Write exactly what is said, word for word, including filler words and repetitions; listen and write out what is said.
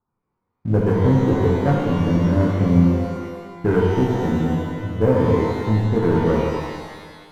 The defensive discussions in American jurisdiction vary considerably.